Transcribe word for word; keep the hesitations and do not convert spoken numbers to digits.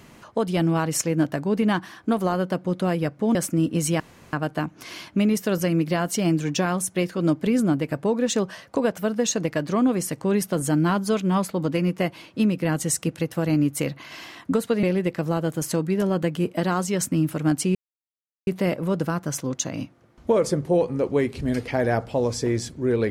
Од јануари следната година, но владата потоа ја појасни изјавата. Министрот за имиграција Ендрю Джайлс претходно призна дека погрешил кога тврдеше дека дронови се користат за надзор на ослободените имиграцијски претвореници. Господин вели дека владата се обидела да ги разјасни информациите во двата случаи. Well, it's important that we communicate our policies really